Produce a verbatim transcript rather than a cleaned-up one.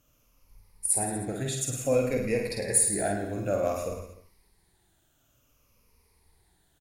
Seinem Bericht zufolge wirkte es wie eine Wunderwaffe.